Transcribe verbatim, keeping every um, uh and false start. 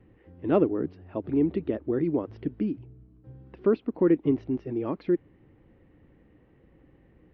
In other words, helping him to get where he wants to be. The first recorded instance in the Oxford